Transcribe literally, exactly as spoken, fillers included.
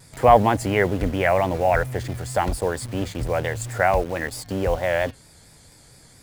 twelve months a year we can be out on the water fishing for some sort of species, whether it's trout, winter steelhead.